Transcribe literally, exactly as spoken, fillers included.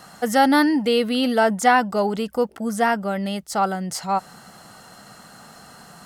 प्रजनन देवी लज्जा गौरीको पूजा गर्ने चलन छ।